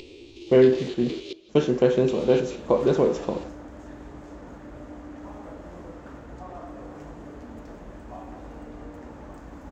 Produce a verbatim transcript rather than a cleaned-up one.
very quickly. First impressions, what that's called. That's what it's called.